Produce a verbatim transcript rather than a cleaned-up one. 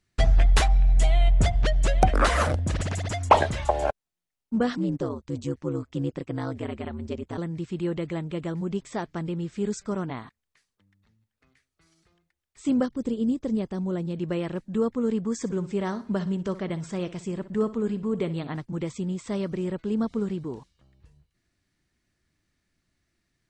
Mbah Minto, tujuh puluh, kini terkenal gara-gara menjadi talent di video dagelan gagal mudik saat pandemi virus corona. Si Mbah Putri ini ternyata mulanya dibayar rep dua puluh ribu sebelum viral. Mbah Minto, kadang saya kasih rep dua puluh ribu dan yang anak muda sini saya beri rep lima puluh ribu.